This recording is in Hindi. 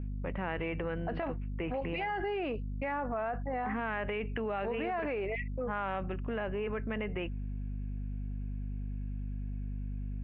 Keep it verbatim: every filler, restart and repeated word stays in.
बट हाँ रेड वन अच्छा तो देख वो भी लिया। आ गई, क्या बात है यार। हाँ रेड टू आ वो भी गई आ बट गई रेड टू। हाँ बिल्कुल आ गई बट मैंने देख